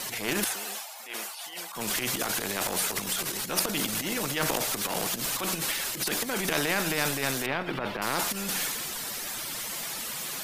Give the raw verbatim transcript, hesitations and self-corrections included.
helfen, dem Team konkret die aktuelle Herausforderung zu lösen. Das war die Idee und die haben wir auch gebaut. Und wir konnten sozusagen immer wieder lernen, lernen, lernen, lernen über Daten,